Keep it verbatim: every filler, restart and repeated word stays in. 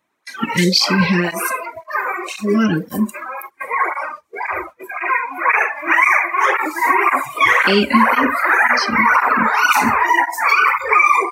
and she has a lot of them. Eight, I think. Two, three, four.